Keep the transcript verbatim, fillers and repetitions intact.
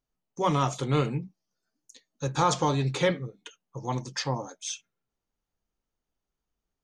One afternoon, they passed by the encampment of one of the tribes.